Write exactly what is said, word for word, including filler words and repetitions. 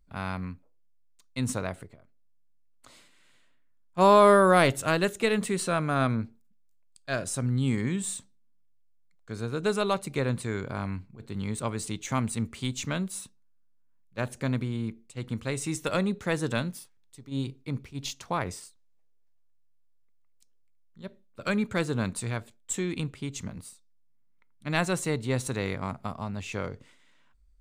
um, in South Africa. All right, uh, let's get into some um, uh, some news, because there's a lot to get into um, with the news. Obviously, Trump's impeachment, that's going to be taking place. He's the only president to be impeached twice. Yep, the only president to have two impeachments. And as I said yesterday on, on the show,